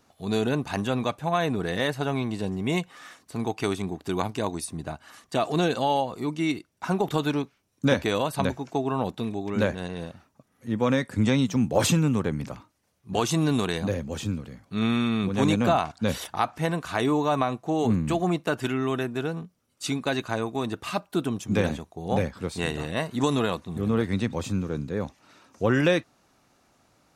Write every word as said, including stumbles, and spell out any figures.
오늘은 반전과 평화의 노래 서정인 기자님이 선곡해 오신 곡들과 함께하고 있습니다. 자, 오늘 어, 여기 한 곡 더 들을게요. 네. 삼 부 끝곡으로는 어떤 곡을? 네. 네. 이번에 굉장히 좀 멋있는 노래입니다. 멋있는 노래예요? 네, 멋있는 노래예요. 음, 보니까 네. 앞에는 가요가 많고 음. 조금 이따 들을 노래들은 지금까지 가요고 이제 팝도 좀 준비하셨고. 네, 네 그렇습니다. 예, 예. 이번 노래는 어떤 노래요? 이 노래 굉장히 멋있는 노래인데요. 원래